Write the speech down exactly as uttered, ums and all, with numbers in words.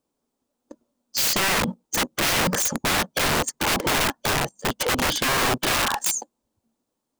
So the box was as popular as the traditional dress.